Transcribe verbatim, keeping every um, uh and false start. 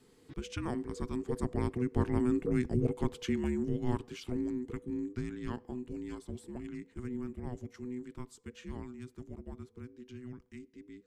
Pe scena amplasată în fața Palatului Parlamentului au urcat cei mai în vogă artiști români precum Delia, Antonia sau Smiley. Evenimentul a avut și un invitat special, este vorba despre D J-ul A T B.